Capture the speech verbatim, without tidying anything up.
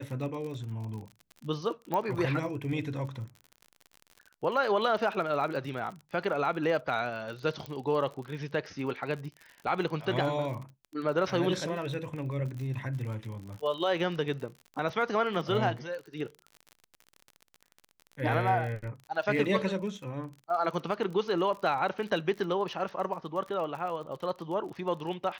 فده بوظ الموضوع بالظبط. ما هو بي- وخلاها بيحد اوتوميتد اكتر. والله والله انا في احلى من الالعاب القديمه يا عم. فاكر الالعاب اللي هي بتاع ازاي تخنق جارك وكريزي تاكسي والحاجات دي، الالعاب اللي كنت ترجع من اه المدرسه انا يوم لسه الخميس. وانا ازاي تخنق جارك دي لحد دلوقتي والله. والله جامده جدا. انا سمعت كمان ان نزل لها اه اجزاء كتير. يعني انا آه، انا هي فاكر ليها كذا جزء. جزء. اه آه، انا كنت فاكر الجزء اللي هو بتاع، عارف انت البيت اللي هو مش عارف اربع ادوار كده ولا حاجه او ثلاث ادوار وفي بدروم تحت